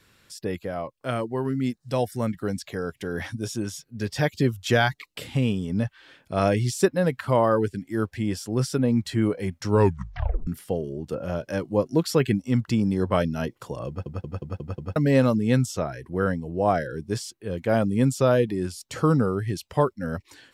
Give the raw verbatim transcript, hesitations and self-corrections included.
stakeout, uh, where we meet Dolph Lundgren's character. This is Detective Jack Kane. Uh, he's sitting in a car with an earpiece listening to a drug unfold uh, at what looks like an empty nearby nightclub. A man on the inside wearing a wire. This uh, guy on the inside is Turner, his partner,